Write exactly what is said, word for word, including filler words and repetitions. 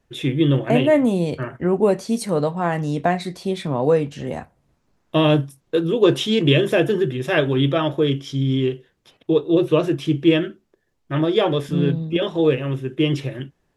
去运动完哎，那以后。那你啊。如果踢球的话，你一般是踢什么位置呀？呃，呃如果踢联赛正式比赛，我一般会踢，我我主要是踢边，那么要么是嗯边后卫，要么是边前。